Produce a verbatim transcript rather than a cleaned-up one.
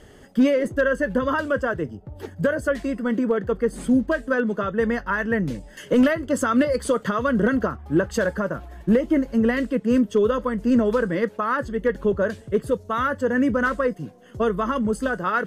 कि ये इस तरह से धमाल मचा देगी। दरअसल टी ट्वेंटी वर्ल्ड कप के सुपर ट्वेल्व मुकाबले में आयरलैंड ने इंग्लैंड के सामने एक सौ अट्ठावन रन का लक्ष्य रखा था, लेकिन इंग्लैंड की टीम चौदह पॉइंट तीन ओवर में पांच विकेट खोकर एक सौ पांच रन ही बना पाई थी और वहां मूसलाधार